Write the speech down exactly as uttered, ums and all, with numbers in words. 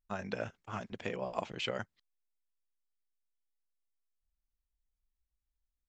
behind a behind a paywall for sure.